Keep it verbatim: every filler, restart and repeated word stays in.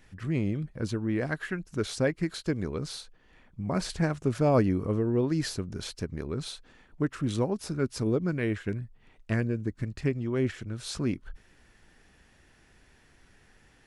Dream, as a reaction to the psychic stimulus, must have the value of a release of the stimulus, which results in its elimination and in the continuation of sleep.